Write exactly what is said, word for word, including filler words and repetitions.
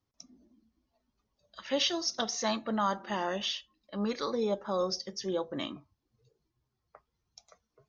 Officials of Saint Bernard Parish immediately opposed its reopening.